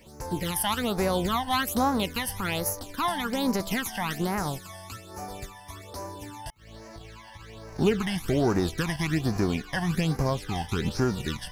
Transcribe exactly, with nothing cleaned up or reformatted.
This automobile won't last long at this price. Call and arrange a test drive now. Liberty Ford is dedicated to doing everything possible to ensure that the